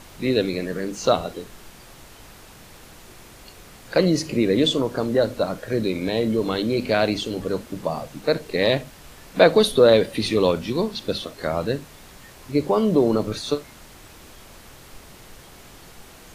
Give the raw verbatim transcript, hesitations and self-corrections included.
ditemi che ne pensate. Cagli scrive: io sono cambiata, credo in meglio, ma i miei cari sono preoccupati. Perché? Beh, questo è fisiologico, spesso accade, perché quando una persona